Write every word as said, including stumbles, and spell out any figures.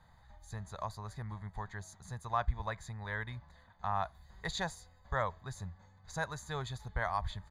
Since uh, also let's get Moving Fortress. Since a lot of people like Singularity, uh, it's just, bro, listen, Sightless Steel is just the better option.